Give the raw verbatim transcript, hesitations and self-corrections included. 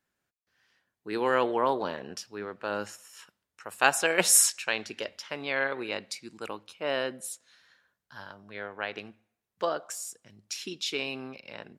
we were a whirlwind. We were both professors trying to get tenure. We had two little kids. Um, we were writing books and teaching and